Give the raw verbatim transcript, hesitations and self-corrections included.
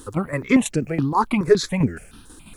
and instantly locking his fingers.